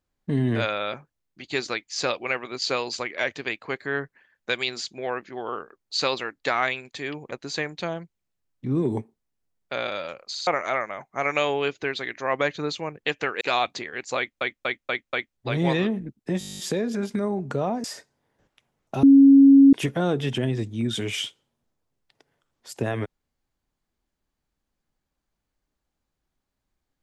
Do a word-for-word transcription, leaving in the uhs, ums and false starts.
Mm, uh, because like cell whenever the cells like activate quicker, that means more of your cells are dying too at the same time. ooh. Uh, so I don't I don't know. I don't know if there's like a drawback to this one. If they're God tier, it's like like like like like I like one of the mean, it, it says there's no gods. Uh, dr- uh, just drains the user's stamina.